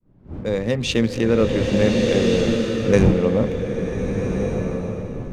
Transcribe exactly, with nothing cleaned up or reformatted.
Eee, hem şemsiyeler atıyorsun hem, eee, ne denir ona?